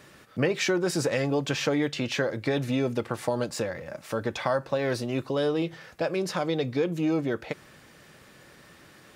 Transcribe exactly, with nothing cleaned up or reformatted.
Make sure this is angled to show your teacher a good view of the performance area. For guitar players and ukulele, that means having a good view of your